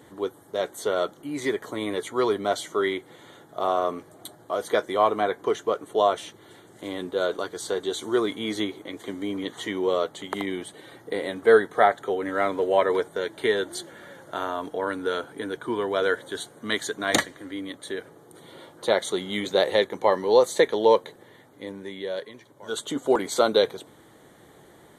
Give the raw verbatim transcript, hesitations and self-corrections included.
with that's uh, easy to clean. It's really mess free. Um, it's got the automatic push button flush, and uh, like I said, just really easy and convenient to uh, to use, and very practical when you're out in the water with the kids um, or in the in the cooler weather. Just makes it nice and convenient to to actually use that head compartment. Well, let's take a look in the uh, engine compartment. This two forty Sun Deck is